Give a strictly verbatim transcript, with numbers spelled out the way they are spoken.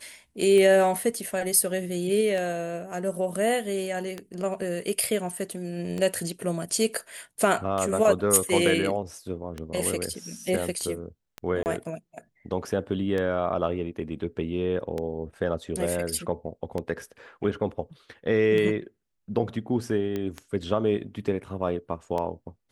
Et euh, en fait, il fallait se réveiller euh, à leur horaire et aller lan- euh, écrire en fait une lettre diplomatique. Enfin, Ah, tu vois, d'accord, donc de c'est condoléances, je vois, je vois. Ouais, ouais, effectivement, c'est un effectivement. peu. Ouais. Ouais, ouais, Donc, c'est un peu lié à, à la réalité des deux pays, au fait naturel, je effectivement. comprends, au contexte. Oui, je comprends. Mhm. Et donc, du coup, c'est, vous faites jamais du télétravail parfois ou quoi?